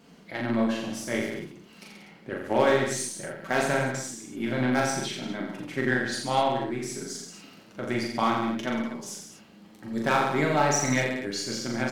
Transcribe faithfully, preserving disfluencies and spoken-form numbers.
and emotional safety. Their voice, their presence, even a message from them can trigger small releases of these bonding chemicals. And without realizing it, your system has